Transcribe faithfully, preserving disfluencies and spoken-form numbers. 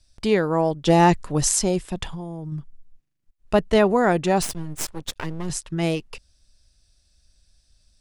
Dear old Jack was safe at home. But there were adjustments which I must make.